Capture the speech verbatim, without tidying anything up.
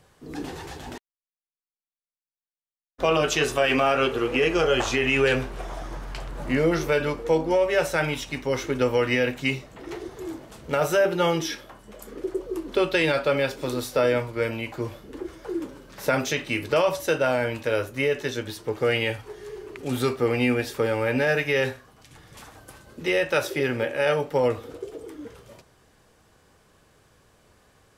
Po locie z Weimaru drugiego rozdzieliłem już według pogłowia. Samiczki poszły do wolierki na zewnątrz. Tutaj natomiast pozostają w gołębniku samczyki wdowce. Dałem im teraz diety, żeby spokojnie uzupełniły swoją energię. Dieta z firmy Eupol.